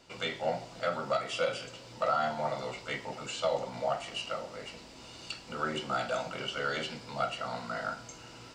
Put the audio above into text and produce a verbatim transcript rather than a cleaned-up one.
People, everybody says it, but I am one of those people who seldom watches television. The reason I don't is there isn't much on there.